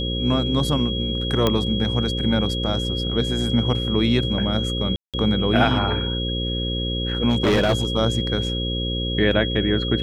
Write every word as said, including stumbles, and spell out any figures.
no, no son, creo, los mejores primeros pasos. A veces es mejor fluir nomás con, con el oído, ah, con un par de cosas básicas. Hubiera querido escuchar